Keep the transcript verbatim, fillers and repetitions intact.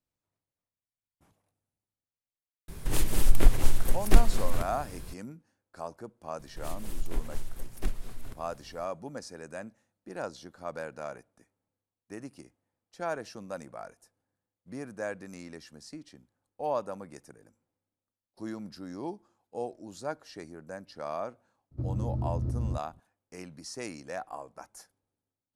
Ondan sonra hekim kalkıp padişahın huzuruna gitti. Padişah bu meseleden birazcık haberdar etti. Dedi ki, çare şundan ibaret. Bir derdin iyileşmesi için o adamı getirelim. Kuyumcuyu o uzak şehirden çağır, onu altınla, elbise ile aldat.